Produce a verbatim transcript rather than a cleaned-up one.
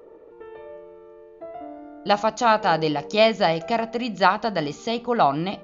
La facciata della chiesa è caratterizzata dalle sei colonne